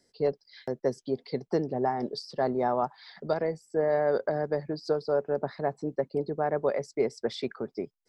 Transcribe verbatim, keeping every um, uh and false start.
کرد دەستگیرکردن لەلایەن ئوسترالیاوە. بەڕێز بەهروز زۆر زۆر بەخێراتن دەکەین دووبارە بۆ ئێس بی ئێس بەشی کوردی.